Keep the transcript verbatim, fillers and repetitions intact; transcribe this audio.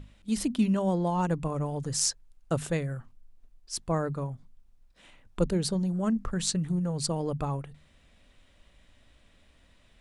You think you know a lot about all this affair, Spargo. But there's only one person who knows all about it.